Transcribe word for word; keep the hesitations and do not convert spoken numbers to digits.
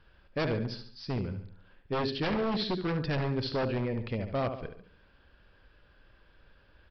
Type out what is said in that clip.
Evans, seaman, is generally superintending the sledging and camp outfit.